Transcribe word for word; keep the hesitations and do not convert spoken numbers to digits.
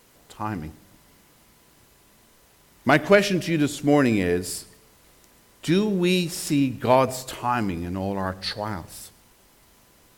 timing. My question to you this morning is, do we see God's timing in all our trials?